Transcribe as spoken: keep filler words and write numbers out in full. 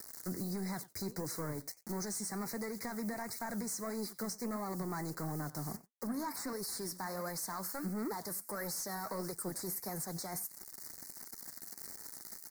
you have people for it. Môže si sama Federica vyberať farby svojich kostýmov, alebo má niekoho na toho? We actually choose by ourselves, mm-hmm. but of course uh, all the coaches can suggest